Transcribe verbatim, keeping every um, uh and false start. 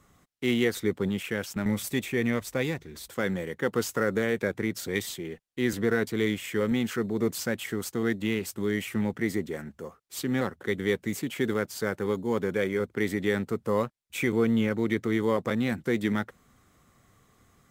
И если по несчастному стечению обстоятельств Америка пострадает от рецессии, избиратели еще меньше будут сочувствовать действующему президенту. Семерка две тысячи двадцатого года дает президенту то, чего не будет у его оппонента демократа.